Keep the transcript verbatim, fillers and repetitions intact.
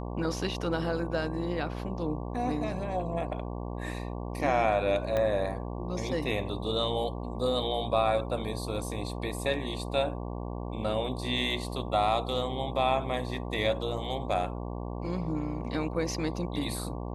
Não sextou, na realidade, afundou mesmo. Cara, é, eu Você. entendo. Dona, Lom- Dona Lombar, eu também sou assim especialista, não de estudar a Dona Lombar, mas de ter a Dona Lombar. Uhum, é um conhecimento Isso, empírico.